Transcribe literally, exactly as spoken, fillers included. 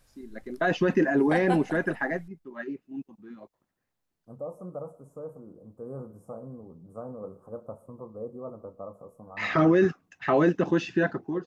لكن بقى شويه الالوان وشويه الحاجات دي بتبقى ايه فنون تطبيقيه اكتر. انت اصلا درست شويه في الانتيريور ديزاين والديزاين والحاجات بتاعت الفنون التطبيقيه دي، ولا انت ما بتعرفش اصلا عنها حاجه؟ حاولت حاولت اخش فيها ككورس،